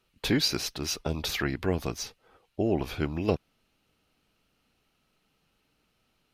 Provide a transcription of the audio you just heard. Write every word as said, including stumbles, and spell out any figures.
two sisters and three brothers, all of whom loved